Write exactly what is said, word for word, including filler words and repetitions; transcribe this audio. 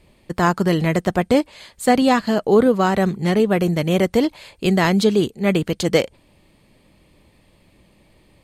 தாக்குதல் நடத்தப்பட்டு சரியாக ஒரு வாரம் நிறைவடைந்த நேரத்தில் இந்த அஞ்சலி நடைபெற்றது.